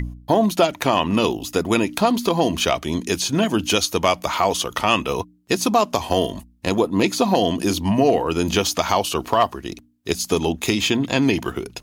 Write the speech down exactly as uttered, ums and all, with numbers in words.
Homes dot com knows that when it comes to home shopping, it's never just about the house or condo. It's about the home. And what makes a home is more than just the house or property. It's the location and neighborhood.